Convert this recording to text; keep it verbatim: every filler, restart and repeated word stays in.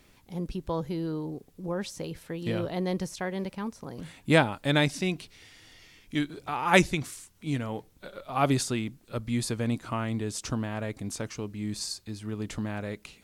and people who were safe for you, yeah. and then to start into counseling. Yeah. And I think, you, I think, you know, obviously abuse of any kind is traumatic, and sexual abuse is really traumatic.